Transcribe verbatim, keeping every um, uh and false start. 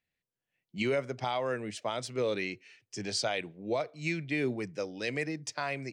You have the power and responsibility to decide what you do with the limited time that